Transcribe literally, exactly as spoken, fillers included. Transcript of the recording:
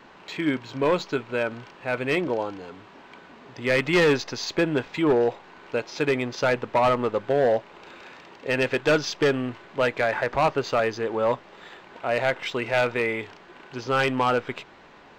tubes, most of them have an angle on them. The idea is to spin the fuel that's sitting inside the bottom of the bowl, and if it does spin like I hypothesize it will, I actually have a design modification